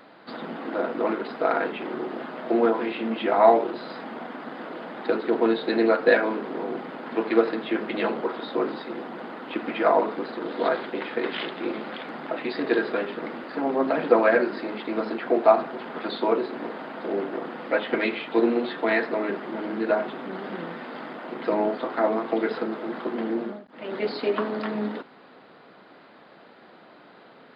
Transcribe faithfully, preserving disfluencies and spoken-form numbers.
da, da universidade, como é o regime de aulas. Tanto que eu, quando eu estudei na Inglaterra, eu, eu troquei bastante opinião com professores, assim, o tipo de aula que nós temos lá é bem diferente daqui. Acho que isso é interessante, né? Isso é uma vantagem da U E R S, assim, a gente tem bastante contato com os professores, né? Então, praticamente todo mundo se conhece na unidade. Uhum. Então, tu acaba conversando com todo mundo. É investir em